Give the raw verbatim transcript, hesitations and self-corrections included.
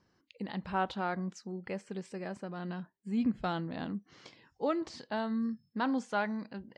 in ein paar Tagen zu Gästeliste Geisterbahn nach Siegen fahren werden. Und ähm, man muss sagen,